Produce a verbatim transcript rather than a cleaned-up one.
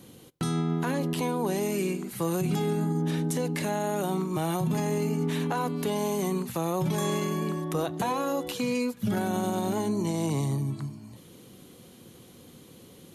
I can't wait for you to come my way. I've been far away, but I'll keep running.